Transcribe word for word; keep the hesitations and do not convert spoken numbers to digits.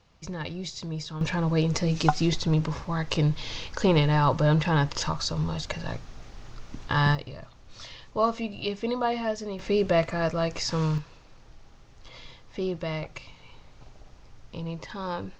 He's not used to me, so I'm trying to wait until he gets used to me before I can clean it out. But I'm trying not to talk so much because I, uh, yeah. Well, if you, if anybody has any feedback, I'd like some feedback anytime.